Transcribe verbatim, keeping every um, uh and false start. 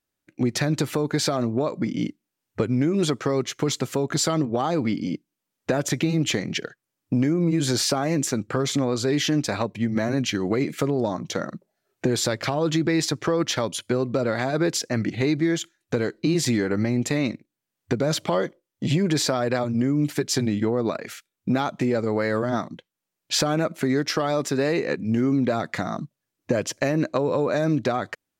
We tend to focus on what we eat, but Noom's approach puts the focus on why we eat. That's a game changer. Noom uses science and personalization to help you manage your weight for the long term. Their psychology-based approach helps build better habits and behaviors that are easier to maintain. The best part? You decide how Noom fits into your life, not the other way around. Sign up for your trial today at Noom dot com. That's N O O M dot com.